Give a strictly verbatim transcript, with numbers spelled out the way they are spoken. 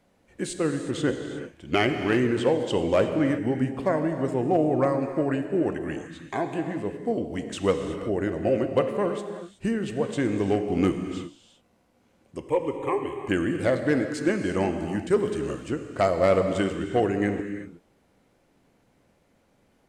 It's thirty percent. Tonight, rain is also likely. It will be cloudy with a low around forty-four degrees. I'll give you the full week's weather report in a moment, but first, here's what's in the local news. The public comment period has been extended on the utility merger. Kyle Adams is reporting in.